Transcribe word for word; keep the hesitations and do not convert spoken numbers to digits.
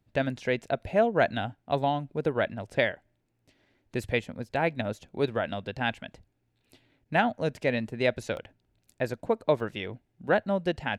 demonstrates a pale retina along with a retinal tear. This patient was diagnosed with retinal detachment. Now let's get into the episode. As a quick overview, retinal detachment